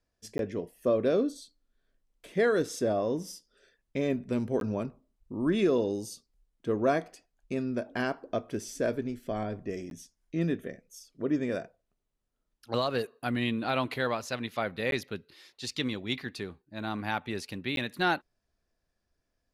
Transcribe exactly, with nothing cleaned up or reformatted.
schedule photos, carousels, and the important one, reels, direct in the app up to seventy-five days in advance. What do you think of that? I love it. I mean, I don't care about seventy-five days, but just give me a week or two and I'm happy as can be. And it's not